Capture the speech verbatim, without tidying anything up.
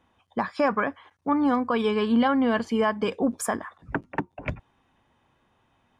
la Hebrew Union College y la Universidad de Uppsala.